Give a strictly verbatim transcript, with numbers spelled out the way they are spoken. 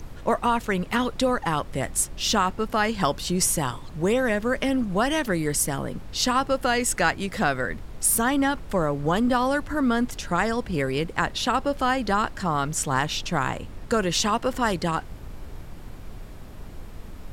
or offering outdoor outfits, Shopify helps you sell. Wherever and whatever you're selling, Shopify's got you covered. Sign up for a one dollar per month trial period at shopify.com slash try. Go to shopify dot com.